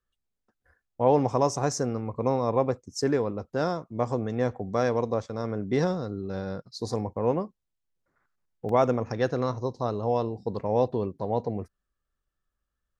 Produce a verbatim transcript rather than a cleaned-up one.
واول ما خلاص احس ان المكرونه قربت تتسلق ولا بتاع، باخد منيها كوبايه برضه عشان اعمل بيها ال- صوص المكرونه. وبعد ما الحاجات اللي انا حاططها اللي هو الخضروات والطماطم